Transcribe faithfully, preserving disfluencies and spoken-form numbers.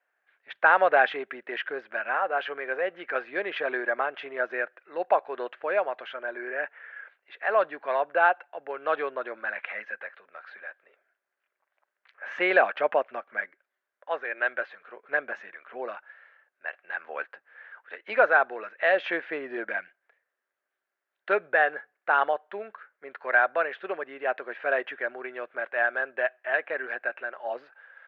És támadásépítés közben ráadásul még az egyik az jön is előre, Mancini azért lopakodott folyamatosan előre, és eladjuk a labdát, abból nagyon-nagyon meleg helyzetek tudnak születni. Széle a csapatnak meg azért nem beszélünk, nem beszélünk róla, mert nem volt. Úgyhogy igazából az első félidőben többen támadtunk, mint korábban, és tudom, hogy írjátok, hogy felejtsük el Mourinhót, mert elment, de elkerülhetetlen az,